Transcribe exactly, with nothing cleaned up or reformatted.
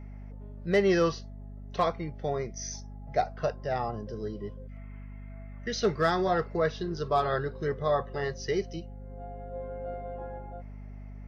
many of those talking points got cut down and deleted. Here's some groundwater questions about our nuclear power plant safety.